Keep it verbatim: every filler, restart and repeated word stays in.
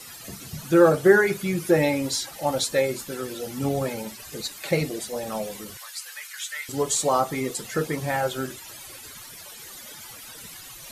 There are very few things on a stage that are as annoying as cables laying all over the place. They make your stage look sloppy. It's a tripping hazard.